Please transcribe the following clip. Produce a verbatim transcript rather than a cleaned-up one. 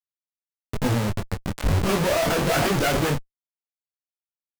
No, but I, I think that